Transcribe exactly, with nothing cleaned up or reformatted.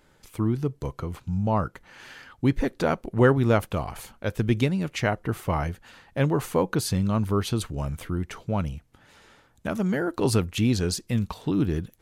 through the book of Mark. We picked up where we left off, at the beginning of chapter five, and we're focusing on verses one through twenty. Now, the miracles of Jesus included